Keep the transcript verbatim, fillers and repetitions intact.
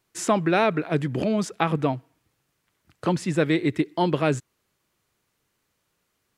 semblable à du bronze ardent, comme s'ils avaient été embrasés.